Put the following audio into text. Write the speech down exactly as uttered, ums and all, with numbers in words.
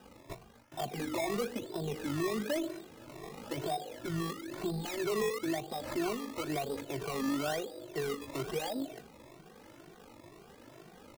aplicando sus conocimientos, o sea, y sumándole la pasión por la responsabilidad eh, social,